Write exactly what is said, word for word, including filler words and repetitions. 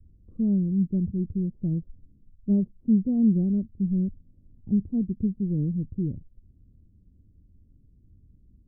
crying gently to herself, whilst Suzanne ran up to her and tried to kiss away her tears.